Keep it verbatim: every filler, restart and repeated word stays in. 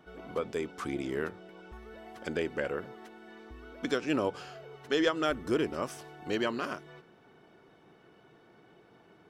but they prettier and they better. Because, you know, maybe I'm not good enough. Maybe I'm not.